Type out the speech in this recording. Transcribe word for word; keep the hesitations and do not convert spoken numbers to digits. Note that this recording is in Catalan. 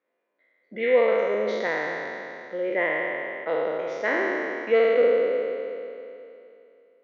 Viu a l'Afganistan, l'Iran, el Pakistan i el Perú.